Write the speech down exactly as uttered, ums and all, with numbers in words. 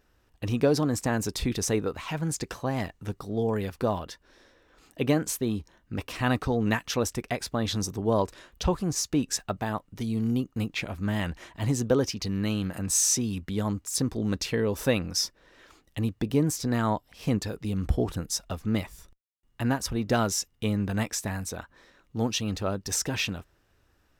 And he goes on in stanza two to say that the heavens declare the glory of God. Against the mechanical, naturalistic explanations of the world, Tolkien speaks about the unique nature of man and his ability to name and see beyond simple material things. And he begins to now hint at the importance of myth. And that's what he does in the next stanza, launching into a discussion of